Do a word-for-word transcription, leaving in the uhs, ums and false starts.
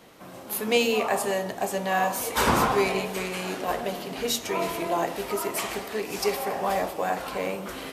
For me, as a, as a nurse, it's really, really like making history, if you like, because it's a completely different way of working.